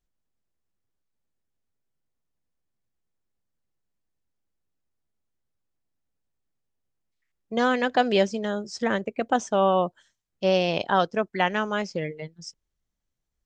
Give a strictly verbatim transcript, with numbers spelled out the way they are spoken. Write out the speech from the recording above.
No, no cambió, sino solamente que pasó eh, a otro plano, vamos a decirle, no sé.